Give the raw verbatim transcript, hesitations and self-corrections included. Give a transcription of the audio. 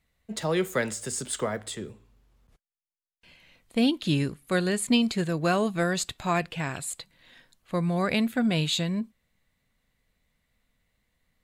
Tell your friends to subscribe too. Thank you for listening to the Well-Versed podcast. For more information,